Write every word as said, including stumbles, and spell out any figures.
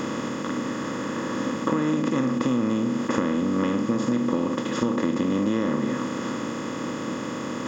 Craig-Entini Train Maintenance Depot is located in the area.